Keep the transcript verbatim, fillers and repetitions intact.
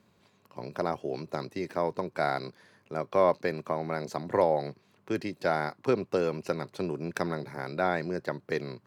ของกลาโหมตามที่เขาต้องการแล้วก็เป็นกองกำลังสำรองเพื่อที่จะเพิ่มเติมสนับสนุนกำลังทหารได้เมื่อจำเป็น